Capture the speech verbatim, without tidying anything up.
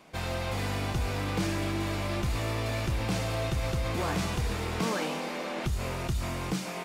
One. Boy.